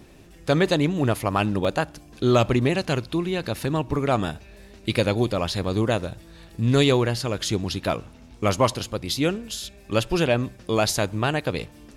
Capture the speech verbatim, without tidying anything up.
També tenim una flamant novetat, la primera tertúlia que fem al programa, i que degut a la seva durada no hi haurà selecció musical. Les vostres peticions les posarem la setmana que ve.